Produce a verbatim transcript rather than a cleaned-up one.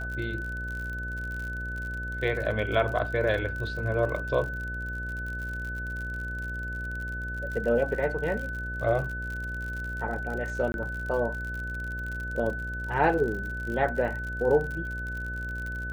في فرقة من الأربع فرق اللي في نص نهائي دوري الأبطال. في الدوريات بتاعتهم يعني؟ اه عرفت على السؤال ده. اه طب هل اللاعب ده أوروبي؟